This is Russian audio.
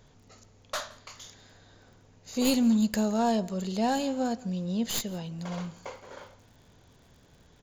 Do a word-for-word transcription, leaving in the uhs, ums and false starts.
фильм николая бурляева отменивший войну